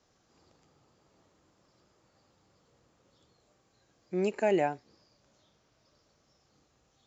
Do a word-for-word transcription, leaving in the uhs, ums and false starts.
николя